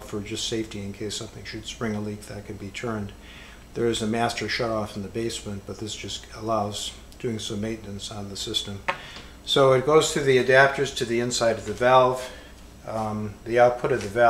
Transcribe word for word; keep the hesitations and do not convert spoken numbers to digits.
for just safety in case something should spring a leak that can be turned. There is a master shutoff in the basement, but this just allows doing some maintenance on the system. So it goes through the adapters to the inside of the valve. Um, the output of the valve